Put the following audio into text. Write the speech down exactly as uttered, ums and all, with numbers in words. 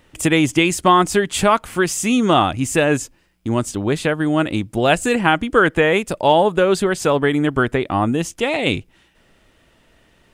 Today's day sponsor, Chuck Frasima. He says he wants to wish everyone a blessed happy birthday to all of those who are celebrating their birthday on this day.